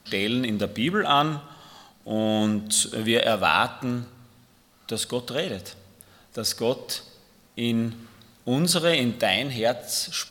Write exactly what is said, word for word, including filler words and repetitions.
Stellen in der Bibel an und wir erwarten, dass Gott redet, dass Gott in unsere, in dein Herz spricht.